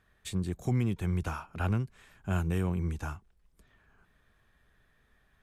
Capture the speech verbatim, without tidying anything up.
인지 고민이 됩니다 라는 아, 내용입니다.